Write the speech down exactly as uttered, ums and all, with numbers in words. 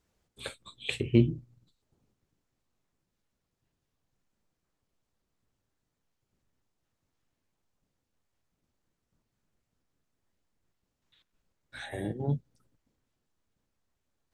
Ok. Ah,